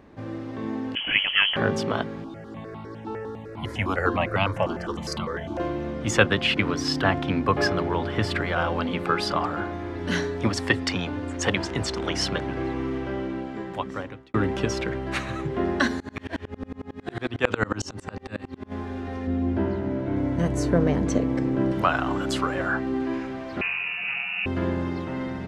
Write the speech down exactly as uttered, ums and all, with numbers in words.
Parents met. If you would have heard my grandfather tell the story, he said that she was stacking books in the world history aisle when he first saw her. He was fifteen, said he was instantly smitten. Walked right up to her and kissed her. They've been together ever since that day. That's romantic. Wow, that's rare.